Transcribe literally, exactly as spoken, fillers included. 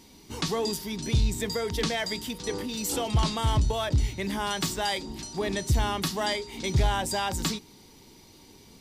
Rosary beads and Virgin Mary keep the peace on my mind. But in hindsight, when the time's right, in God's eyes is he